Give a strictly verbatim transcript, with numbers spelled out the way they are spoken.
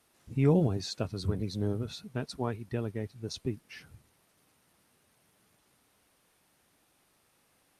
He always stutters when he's nervous, that's why he delegated the speech.